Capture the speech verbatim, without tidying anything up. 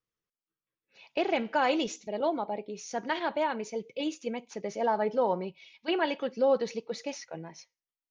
R M K Elistvere loomapargis saab näha peamiselt Eesti metsades elavaid loomi, võimalikult looduslikus keskkonnas.